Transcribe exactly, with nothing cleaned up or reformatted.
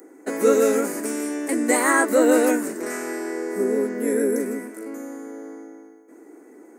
Ever and ever, who knew?